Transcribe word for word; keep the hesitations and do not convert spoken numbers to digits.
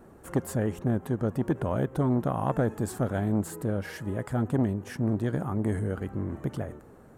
Aufgezeichnet über die Bedeutung der Arbeit des Vereins, der schwerkranke Menschen und ihre Angehörigen begleitet.